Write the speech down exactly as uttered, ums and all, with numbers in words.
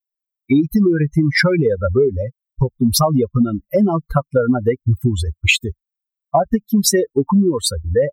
Eğitim öğretim şöyle ya da böyle toplumsal yapının en alt katlarına dek nüfuz etmişti. Artık kimse okumuyorsa bile